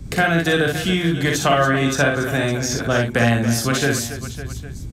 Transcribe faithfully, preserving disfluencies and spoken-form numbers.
kind of did a few guitar-y type of things, like bends, which is